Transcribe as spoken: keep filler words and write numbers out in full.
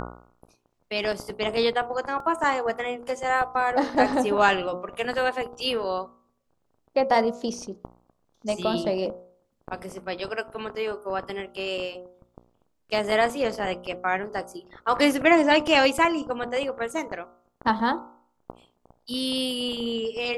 Pero si supieras que yo tampoco tengo pasaje, voy a tener que ser a pagar un taxi o algo, porque no tengo efectivo. Que está difícil de Sí, conseguir. para que sepa, yo creo que como te digo que voy a tener que, que hacer así, o sea, de que pagar un taxi. Aunque si supieras que sabes que hoy salí, como te digo, por el centro. Ajá. Y